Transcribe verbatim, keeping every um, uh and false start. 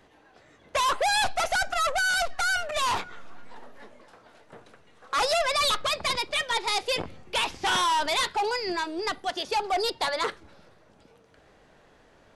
¡Te fuiste otra vuelta, hombre! Allí, ¿verdad? La cuenta de tres vas a decir que eso, ¿verdad? Con una, una posición bonita, ¿verdad?